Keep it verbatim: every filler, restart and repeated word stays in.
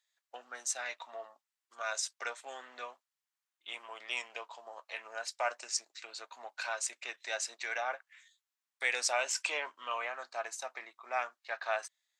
un mensaje como más profundo y muy lindo, como en unas partes incluso como casi que te hace llorar. Pero sabes que me voy a anotar esta película que acabas